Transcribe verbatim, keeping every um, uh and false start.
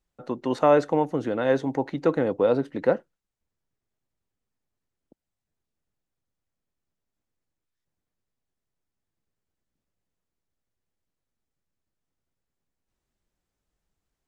¿Tú, tú sabes cómo funciona eso un poquito que me puedas explicar?